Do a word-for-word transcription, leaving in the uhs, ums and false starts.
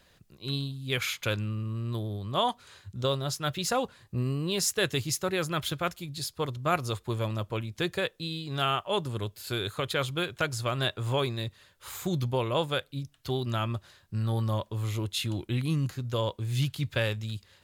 I jeszcze Nuno do nas napisał: niestety historia zna przypadki, gdzie sport bardzo wpływał na politykę i na odwrót, chociażby tak zwane wojny futbolowe. I tu nam Nuno wrzucił link do Wikipedii